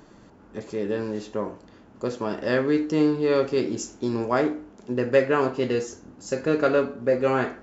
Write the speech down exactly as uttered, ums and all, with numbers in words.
okay then it's wrong cause my everything here okay is in white the background okay the c~ circle colour background right